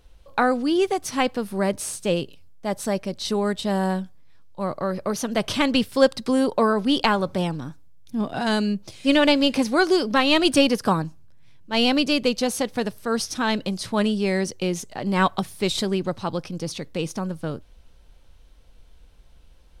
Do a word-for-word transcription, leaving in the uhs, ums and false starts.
Are we the type of red state that's like a Georgia or, or, or something that can be flipped blue, or are we Alabama? Oh, um, you know what I mean? Because we're lo- Miami-Dade is gone. Miami-Dade, they just said for the first time in twenty years, is now officially Republican district based on the vote.